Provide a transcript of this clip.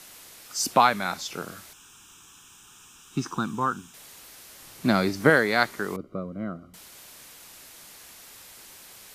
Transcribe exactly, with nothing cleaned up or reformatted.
Spy Master. He's Clint Barton. No, he's very accurate with bow and arrow.